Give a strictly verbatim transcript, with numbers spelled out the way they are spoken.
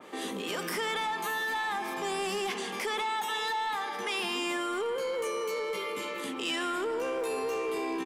You could ever love me, could ever love me, you, you.